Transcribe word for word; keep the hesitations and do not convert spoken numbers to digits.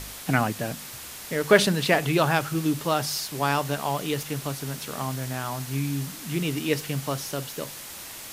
And I like that. Here, a question in the chat. Do y'all have Hulu Plus? Wild that all E S P N Plus events are on there now. Do you, do you need the E S P N Plus sub still?